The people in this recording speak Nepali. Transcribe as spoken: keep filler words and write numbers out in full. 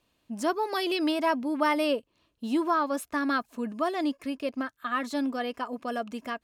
जब मैले मेरा बुबाले युवा अवस्थामा फुटबल अनि क्रिकेटमा आर्जन गरेका उपलब्धिका